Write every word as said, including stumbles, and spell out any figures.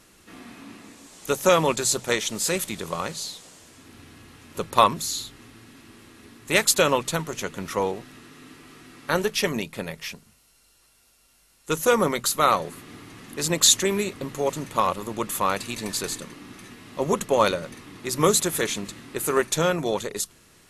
the thermal dissipation safety device, the pumps, the external temperature control, and the chimney connection. The Thermomix valve is an extremely important part of the wood-fired heating system. A wood boiler is most efficient if the return water is